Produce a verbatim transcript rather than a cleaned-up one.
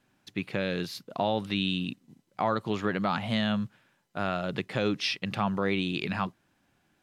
because all the articles written about him, uh, the coach, and Tom Brady, and how